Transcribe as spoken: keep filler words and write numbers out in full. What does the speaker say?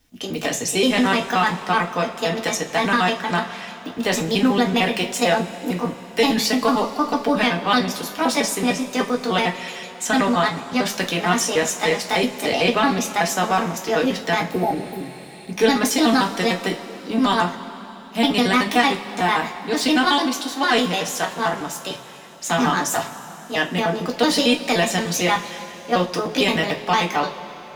mitä se siihen aikaan tarkoitti ja mitä se tänä aikana, mitä se minulle merkitsee. On niin kuin tehnyt sen koko, koko puheen valmistusprosessin ja sitten joku tulee sanomaan jostakin asiasta, josta itse ei valmistaessa varmasti ole yhtään kuullut. Kyllä mä silloin ajattelin, että Jumala hengellään käyttää jo siinä valmistusvaiheessa varmasti sanansa. Ja ne on niin kuin tosi itsellä semmoisia, joutuu pienelle paikalle